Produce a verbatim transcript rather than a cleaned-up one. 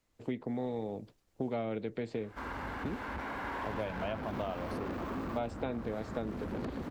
fui como jugador de P C. ¿Sí? Ok, me habías contado algo así. Bastante, bastante.